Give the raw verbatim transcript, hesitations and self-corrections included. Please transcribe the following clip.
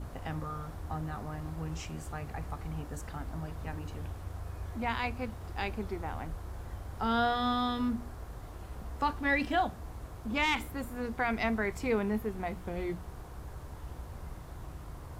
the Ember on that one when she's like, I fucking hate this cunt. I'm like, yeah, me too. Yeah, I could I could do that one. Um, fuck, marry, kill. Yes, this is from Ember too, and this is my fave.